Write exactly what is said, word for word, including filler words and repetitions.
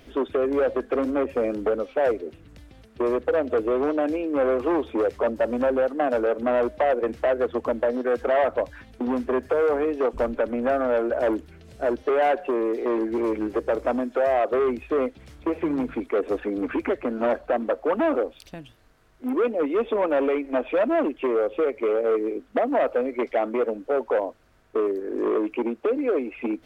Sucedió hace tres meses en Buenos Aires, que de pronto llegó una niña de Rusia, contaminó a la hermana, la hermana al padre, el padre a sus compañeros de trabajo, y entre todos ellos contaminaron al, al, al P H, el, el departamento A, B y C. ¿Qué significa eso? Significa que no están vacunados. Claro. Y bueno, y eso es una ley nacional, che, o sea que eh, vamos a tener que cambiar un poco eh, el criterio, y si